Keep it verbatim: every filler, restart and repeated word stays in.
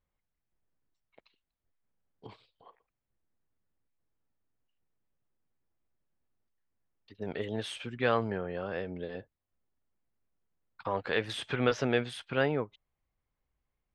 Bizim elini süpürge almıyor ya Emre. Kanka evi süpürmesem evi süpüren yok.